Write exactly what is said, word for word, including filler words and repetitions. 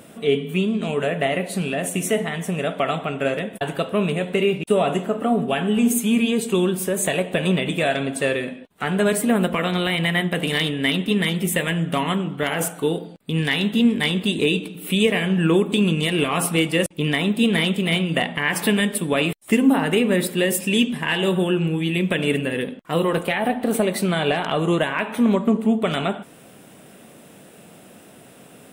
எட்வினோட டைரக்ஷன்ல சிசர் ஹேண்ட்ஸ்ங்கிற படம் பண்றாரு. அதுக்கப்புறம் மிகப்பெரிய ஹிட். அதுக்கப்புறம் ஒன்லி சீரியஸ் ரோல்ஸ் செலக்ட் பண்ணி நடிக்க ஆரம்பிச்சாரு. அந்த வரிசையில வந்த படங்கள்லாம் என்னென்னு பாத்தீங்கன்னா, in nineteen ninety seven Don பிராஸ்கோ, in nineteen ninety eight fear and லோட்டிங் in a loss wages, in nineteen ninety nine the astronauts wife. திரும்ப அதே வருஷத்துல ஸ்லீப் ஹாலோ ஹோல் மூவிலையும் பண்ணியிருந்தாரு. அவரோட கேரக்டர் செலக்ஷனால அவர் ஒரு ஆக்டர் மட்டும் ப்ரூவ் பண்ணாம